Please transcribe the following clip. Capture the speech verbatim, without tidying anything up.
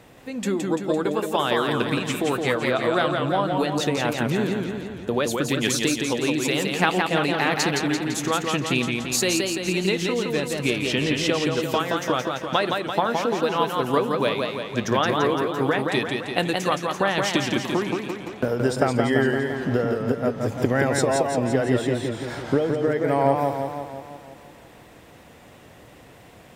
To report of a fire in the Beach Fork area around one Wednesday afternoon. The West Virginia State Police and Cabell County Accident Reconstruction Team say the initial investigation is showing the fire truck might have partially went off the roadway, the driver overcorrected, and the truck crashed into the creek. Uh, this time of year, the, the, uh, the ground soft and we've got issues. Roads breaking off.